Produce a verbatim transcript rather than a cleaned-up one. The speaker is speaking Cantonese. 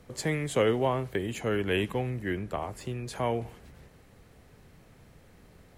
清水灣翡翠里公園打韆鞦